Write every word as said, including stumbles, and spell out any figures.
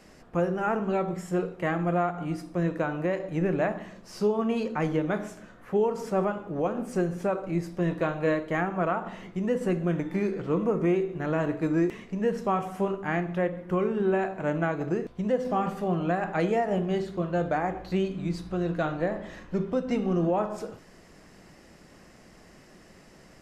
பதினாறு mega pixel camera use பண்ணியிருக்காங்க. இதில் Sony IMX four seven one sensor use பண்ணியிருக்காங்க. கேமரா இந்த செக்மெண்ட்டுக்கு ரொம்பவே நல்லா இருக்குது. இந்த ஸ்மார்ட் ஃபோன் ஆண்ட்ராய்ட் டுவெல்ல ரன் ஆகுது. இந்த ஸ்மார்ட் ஃபோனில் ஐயாயிரம் எம்ஏஹெச் கொண்ட பேட்ரி யூஸ் பண்ணியிருக்காங்க. முப்பத்தி மூணு வாட்ஸ்